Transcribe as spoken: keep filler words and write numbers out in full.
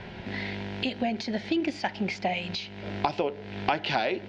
It went to the finger-sucking stage. I thought, okay,